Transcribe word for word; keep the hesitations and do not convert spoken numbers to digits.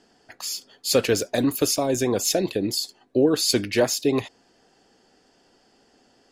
such as emphasizing a sentence or suggesting